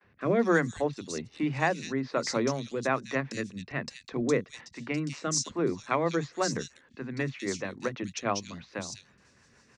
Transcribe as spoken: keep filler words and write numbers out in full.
However impulsively, he hadn't resought Troyon's without definite intent, to wit, to gain some clue, however slender, to the mystery of that wretched child Marcel.